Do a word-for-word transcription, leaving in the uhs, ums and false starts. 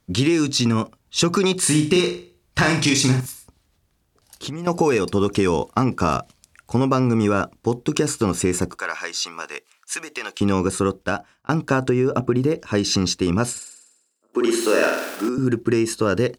ギレ打ちの食について探求します。君の声を届けようアンカー。この番組はポッドキャストの制作から配信まで全ての機能が揃ったアンカーというアプリで配信しています。アプリストアや Google プレイストアで